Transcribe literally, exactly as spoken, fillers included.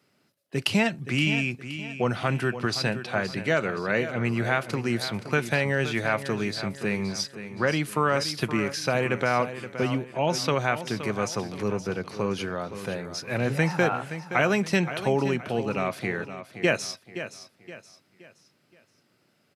They can't be one hundred percent tied together, right? I mean, you have to leave some cliffhangers, you have to leave some things ready for us to be excited about, but you also have to give us a little bit of closure on things. And I think that Islington totally pulled it off here. Yes, yes, yes.